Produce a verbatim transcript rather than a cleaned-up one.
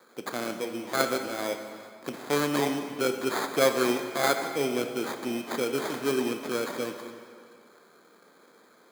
the time, but we have it now, confirming the discovery at Olympus Beach. So this is really interesting.